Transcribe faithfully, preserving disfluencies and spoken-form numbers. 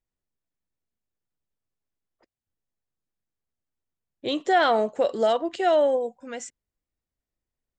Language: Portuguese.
Então, co- logo que eu comecei.